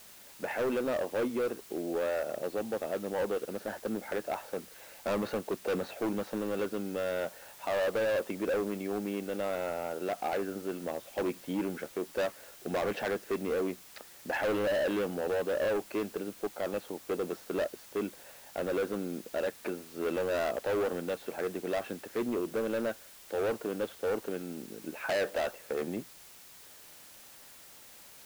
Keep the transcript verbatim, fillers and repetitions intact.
بحاول ان انا اغير واظبط على قد ما اقدر، مثلا اهتم بحاجات احسن. انا مثلا كنت مسحول مثلا ان انا لازم آه، هضيع وقت كبير قوي من يومي ان انا لا عايز انزل مع صحابي كتير ومش عارف ايه وبتاع، وما اعملش حاجه تفيدني قوي. بحاول ان انا اقلل الموضوع ده. اه اوكي انت لازم تفك عن نفسك وكده، بس لا ستيل انا لازم اركز ان انا اطور من نفسي والحاجات دي كلها عشان تفيدني قدام، ان انا طورت من نفسي، طورت من الحياه بتاعتي، فاهمني؟